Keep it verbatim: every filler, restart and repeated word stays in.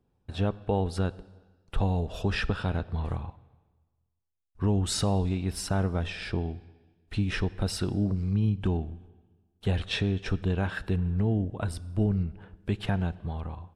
عجب بازد تا خوش بخرد ما را. رو سایه سروش شو، پیش و پس او می دو، گرچه چو درخت نو از بن بکند ما را.